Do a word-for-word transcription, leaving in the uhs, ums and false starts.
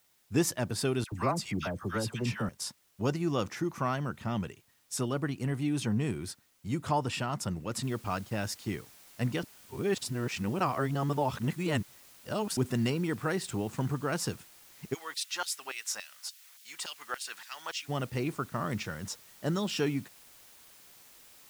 This episode is brought to you by Progressive Insurance. Whether you love true crime or comedy, celebrity interviews or news, you call the shots on what's in your podcast queue. And guess what? With the Name Your Price tool from Progressive. It works just the way it sounds. You tell Progressive how much you want to pay for car insurance, and they'll show you